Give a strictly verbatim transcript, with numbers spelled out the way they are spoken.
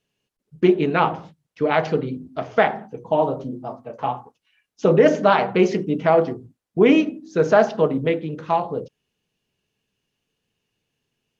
big enough to actually affect the quality of the cartilage. So this slide basically tells you we successfully making cartilage